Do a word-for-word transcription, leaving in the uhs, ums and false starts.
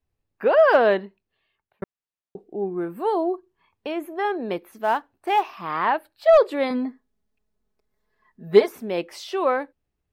Good. Urevu is the mitzvah to have children. This makes sure